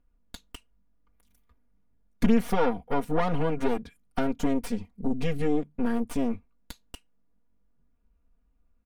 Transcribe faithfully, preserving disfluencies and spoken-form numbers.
three four of one hundred twenty will give you nineteen.